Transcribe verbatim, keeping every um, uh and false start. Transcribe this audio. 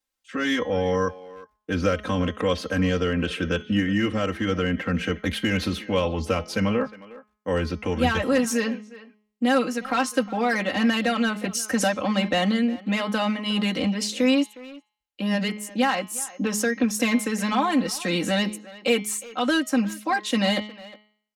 or is that common across any other industry that you, you've had a few other internship experiences as well? Was that similar or is it totally yeah, different? It was, uh, no, it was across the board. And I don't know if it's because I've only been in male-dominated industries. And it's, yeah, it's the circumstances in all industries. And it's, it's although it's unfortunate,